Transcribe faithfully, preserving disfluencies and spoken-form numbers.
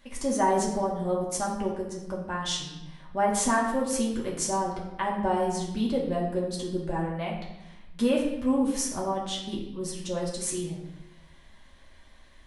fixed his eyes upon her with some tokens of compassion, while Sandford seemed to exult, and by his repeated welcomes to the baronet, gave proofs how much he was rejoiced to see him.